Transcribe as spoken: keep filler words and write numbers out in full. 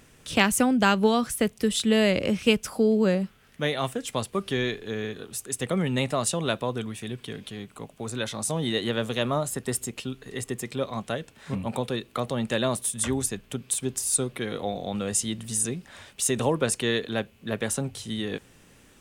création d'avoir cette touche-là euh, rétro. Euh... Ben, en fait, je pense pas que... Euh, c'était comme une intention de la part de Louis-Philippe qui, qui, qui a composé la chanson. Il y avait vraiment cette esthétique-là, esthétique-là en tête. Mm. Donc, quand on, quand on est allé en studio, c'est tout de suite ça qu'on on a essayé de viser. Puis c'est drôle parce que la, la personne qui... Euh,